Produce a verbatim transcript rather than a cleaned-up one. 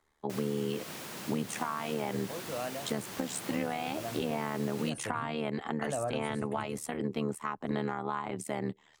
We we try and just push through it, and we try and understand why certain things happen in our lives. And